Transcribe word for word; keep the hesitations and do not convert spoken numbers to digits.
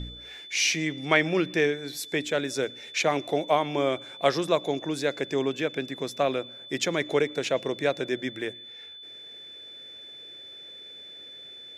și mai multe specializări. Și am, am ajuns la concluzia că teologia penticostală e cea mai corectă și apropiată de Biblie.